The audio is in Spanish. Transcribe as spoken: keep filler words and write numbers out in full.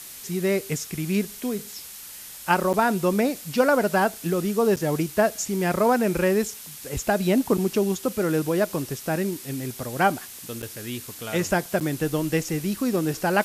así de escribir tweets arrobándome. Yo la verdad lo digo desde ahorita, si me arroban en redes está bien, con mucho gusto, pero les voy a contestar en, en el programa. Donde se dijo, claro. Exactamente, donde se dijo y donde está la